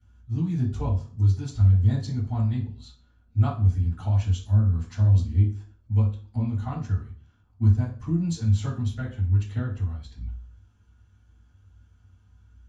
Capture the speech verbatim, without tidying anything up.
Louis the Twelfth was this time advancing upon Naples, not with the incautious ardor of Charles the Eighth, but, on the contrary, with that prudence and circumspection which characterized him.